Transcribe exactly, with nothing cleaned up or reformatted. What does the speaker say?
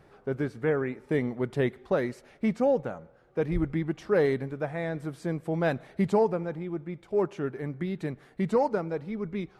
that this very thing would take place. He told them that he would be betrayed into the hands of sinful men. He told them that he would be tortured and beaten. He told them that he would be